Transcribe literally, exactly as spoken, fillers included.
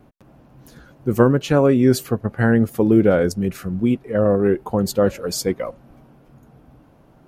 The vermicelli used for preparing Faluda is made from wheat, arrowroot, cornstarch or sago.